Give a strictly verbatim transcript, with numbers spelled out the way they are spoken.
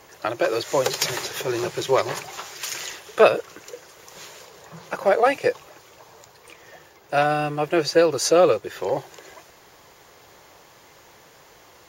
And I bet those points tend to filling up as well. But I quite like it. Um, I've never sailed a solo before.